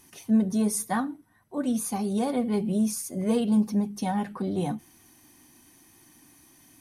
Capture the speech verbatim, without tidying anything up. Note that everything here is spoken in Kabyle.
Deg tmedyazt-a, ur yesɛi ara bab-is d ayla n tmetti ar kulli.